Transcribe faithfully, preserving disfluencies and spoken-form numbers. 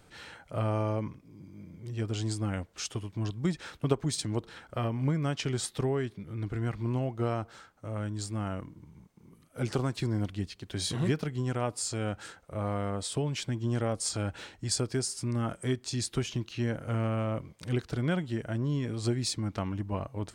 Я даже не знаю, что тут может быть. Ну, допустим, вот мы начали строить, например, много, не знаю, альтернативной энергетики, то есть uh-huh. ветрогенерация, солнечная генерация, и, соответственно, эти источники электроэнергии, они зависимы там либо от